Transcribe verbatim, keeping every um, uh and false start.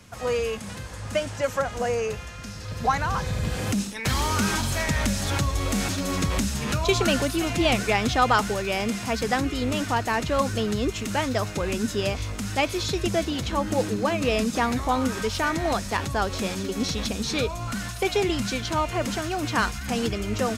Think differently. Why not? 这是美国纪录片《燃烧吧火人》拍摄当地内华达州每年举办的火人节，来自世界各地超过五万人将荒芜的沙漠打造成临时城市。在这里，纸钞派不上用场，参与的民众